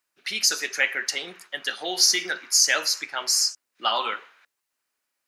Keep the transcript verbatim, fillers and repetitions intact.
the peaks of your track are tamed, and the whole signal itself becomes louder.